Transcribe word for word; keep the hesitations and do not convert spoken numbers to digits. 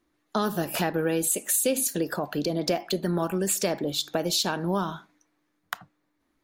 Other cabarets successfusly copied and adapted the model established by the Chat Noir.